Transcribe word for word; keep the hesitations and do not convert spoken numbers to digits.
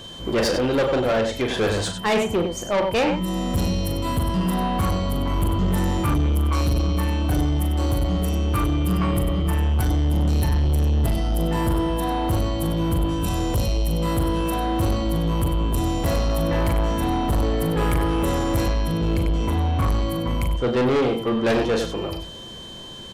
Yes, అందులో కొంచెం ice cubes వేసేసుకో. Ice cubes, okay. So దీన్ని ఇప్పుడు బ్లెండ్ చేసుకుందాం.